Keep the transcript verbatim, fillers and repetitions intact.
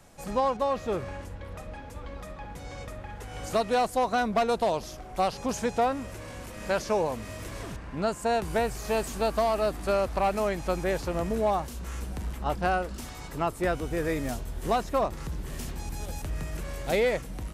Vazhdo olsun. Sa doja sohem balotash. Tash kush fiton, të shohëm. Nëse veç që qytetarët pranojnë të ndeshën me mua, atëherë kënaqësia do t'jetë imja. Vllazko, a je?